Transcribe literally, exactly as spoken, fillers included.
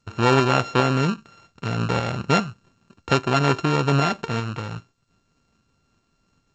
as well as our forename, and uh, yeah, pick one or two of them up and uh,